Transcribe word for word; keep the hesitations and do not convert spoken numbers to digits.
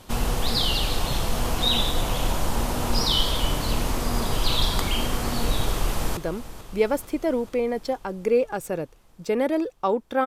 व्यवस्थितरूपेण च अग्रे असरत्। General Outram